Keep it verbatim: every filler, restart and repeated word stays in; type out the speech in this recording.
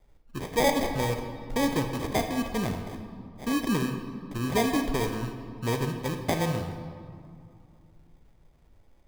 The status mode filters the settings tonight. Seems to me to resemble Tory more than any other man.